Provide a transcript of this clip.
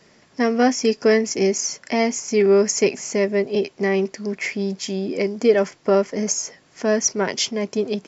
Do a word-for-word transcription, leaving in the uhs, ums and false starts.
Number sequence IS S Zero six seven eight nine two three G and Date of birth IS First March nineteen eighty